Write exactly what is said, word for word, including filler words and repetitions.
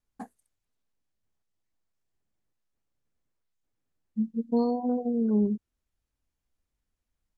음,